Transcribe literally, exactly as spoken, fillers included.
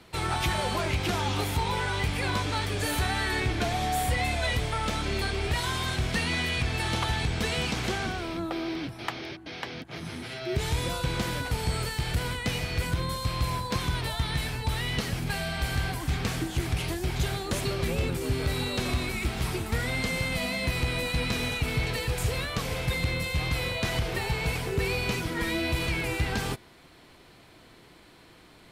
I can't wake up before I come undone. Save me, save me from the nothing I've become. Now that I know what I'm without, you can just leave me, breathe into me, make me real.